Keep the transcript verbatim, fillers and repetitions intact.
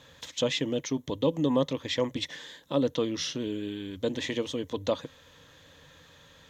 w czasie meczu. Podobno ma trochę siąpić, ale to już yy, będę siedział sobie pod dachem.